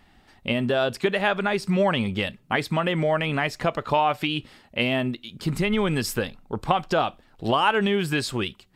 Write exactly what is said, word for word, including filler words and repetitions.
And uh, it's good to have a nice morning again. Nice Monday morning, nice cup of coffee, and continuing this thing. We're pumped up. A lot of news this week.